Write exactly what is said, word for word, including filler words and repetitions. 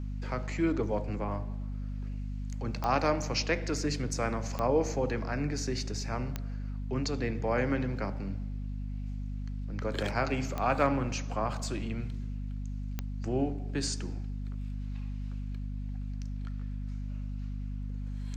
Tag kühl geworden war. Und Adam versteckte sich mit seiner Frau vor dem Angesicht des Herrn unter den Bäumen im Garten. Und Gott der Herr rief Adam und sprach zu ihm: Wo bist du?